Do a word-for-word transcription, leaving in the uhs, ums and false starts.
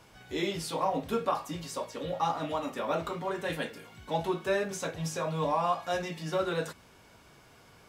Et il sera en deux parties qui sortiront à un mois d'intervalle comme pour les TIE Fighter. Quant au thème, ça concernera un épisode de la trilogie.